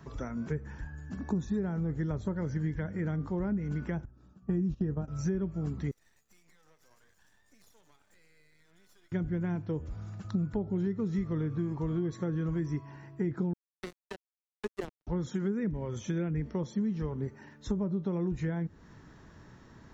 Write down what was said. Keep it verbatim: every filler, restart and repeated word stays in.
importante, considerando che la sua classifica era ancora anemica e diceva zero punti in graduatoria. Insomma, è un inizio di campionato un po' così e così con le due, con le due squadre genovesi e con cosa ci vedremo, cosa succederà nei prossimi giorni, soprattutto alla luce anche